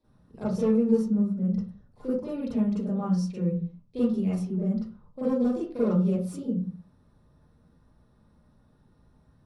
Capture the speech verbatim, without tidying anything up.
Observing this movement, quickly returned to the monastery, thinking as he went what a lovely girl he had seen.